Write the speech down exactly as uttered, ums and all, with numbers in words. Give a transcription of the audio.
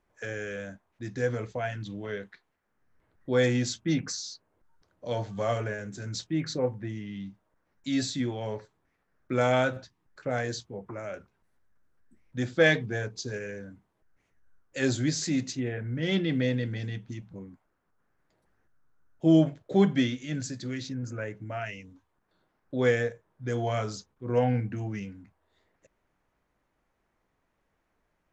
uh, The Devil Finds Work, where he speaks of violence and speaks of the issue of blood cries for blood. The fact that uh, as we sit here, many, many, many people who could be in situations like mine, where there was wrongdoing,